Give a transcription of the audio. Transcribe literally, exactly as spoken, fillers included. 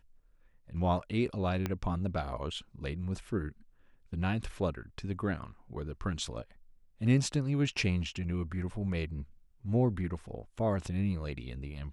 And while eight alighted upon the boughs, laden with fruit, the ninth fluttered to the ground where the prince lay, and instantly was changed into a beautiful maiden, more beautiful far than any lady in the empire.